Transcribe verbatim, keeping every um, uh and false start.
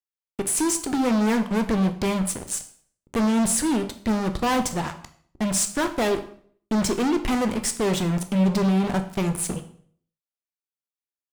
It ceased to be a mere grouping of dances, the name suite being applied to that, and struck out into independent excursions in the domain of fancy.